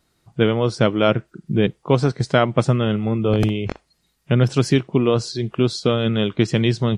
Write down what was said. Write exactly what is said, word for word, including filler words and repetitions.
Debemos hablar de cosas que están pasando en el mundo y en nuestros círculos, incluso en el cristianismo